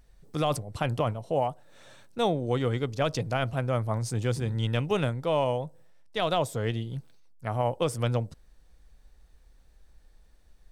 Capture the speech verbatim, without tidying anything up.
不知道怎么判断的话，那我有一个比较简单的判断方式，就是你能不能够掉到水里，然后二十分钟